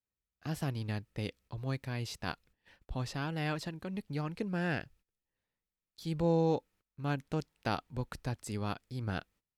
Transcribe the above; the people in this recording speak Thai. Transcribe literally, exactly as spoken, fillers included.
อาซานินาเตะโอโมยไกชิตะพอเช้าแล้วฉันก็นึกย้อนขึ้นมาคิโบมาโตตะโบคุตาจิวะอิมะ